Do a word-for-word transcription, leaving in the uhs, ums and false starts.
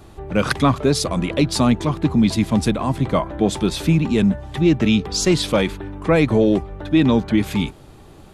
Rig klagtes aan die Uitsaai Klagtekommissie van Suid-Afrika, posbus vier een twee drie ses vyf, Craig Hall twee nul twee vier.